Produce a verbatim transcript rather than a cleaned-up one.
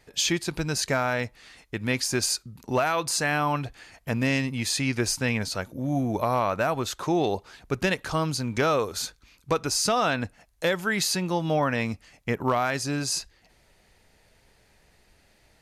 It shoots up in the sky. It makes this loud sound, and then you see this thing, and it's like, ooh, ah, that was cool. But then it comes and goes. But the sun, every single morning, it rises